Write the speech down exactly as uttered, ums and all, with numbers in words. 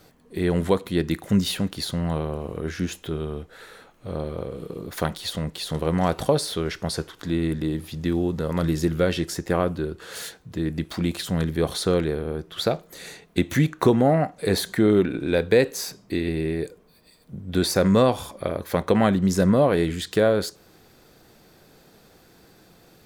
Et on voit qu'il y a des conditions qui sont euh, juste... Euh, enfin euh, qui sont qui sont vraiment atroces. Je pense à toutes les, les vidéos dans les élevages, etc., de, de des poulets qui sont élevés hors sol, et, euh, tout ça. Et puis comment est-ce que la bête est de sa mort, euh, enfin comment elle est mise à mort et jusqu'à